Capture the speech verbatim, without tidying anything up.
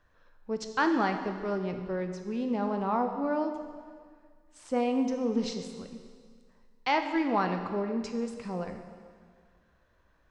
which, unlike the brilliant birds we know in our world, sang deliciously, every one according to his color.